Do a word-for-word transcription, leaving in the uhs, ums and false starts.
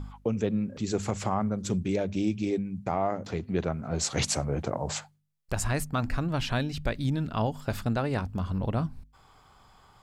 Und wenn diese Verfahren dann zum B A G gehen, da treten wir dann als Rechtsanwälte auf. Das heißt, man kann wahrscheinlich bei Ihnen auch Referendariat machen, oder?